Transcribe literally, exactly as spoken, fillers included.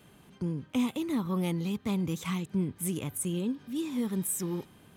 Erinnerungen lebendig halten. Sie erzählen, wir hören zu